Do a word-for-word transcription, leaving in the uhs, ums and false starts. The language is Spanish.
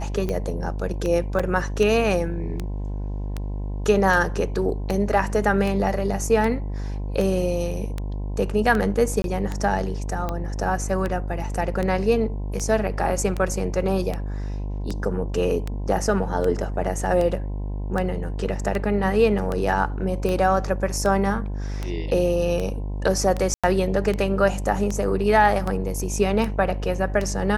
que ella tenga, porque por más que, que nada, que tú entraste también en la relación, eh, técnicamente si ella no estaba lista o no estaba segura para estar con alguien, eso recae cien por ciento en ella. Y como que ya somos adultos para saber, bueno, no quiero estar con nadie, no voy a meter a otra persona, sí. eh, o sea, te, sabiendo que tengo estas inseguridades o indecisiones para que esa persona